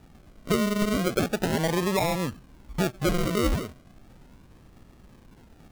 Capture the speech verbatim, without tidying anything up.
คุณจะเป็นประธานหรือยัง